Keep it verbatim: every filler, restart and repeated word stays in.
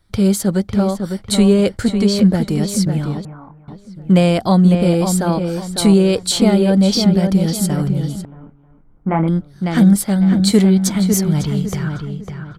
태에서부터 주의 붙드신 바 되었으며 내 어미 배에서 주의 취하여 내신 바 되었사오니 나는 항상 주를 찬송하리이다.